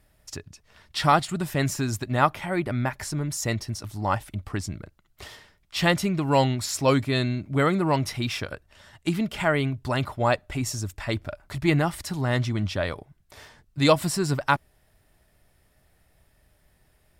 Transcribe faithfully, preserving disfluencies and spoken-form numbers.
charged with offences that now carried a maximum sentence of life imprisonment. Chanting the wrong slogan, wearing the wrong t-shirt, even carrying blank white pieces of paper could be enough to land you in jail. The officers of